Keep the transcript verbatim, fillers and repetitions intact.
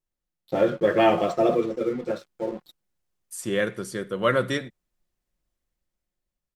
¿sabes? Pero claro, la pasta la puedes hacer de muchas formas. Cierto, cierto. Bueno, ti-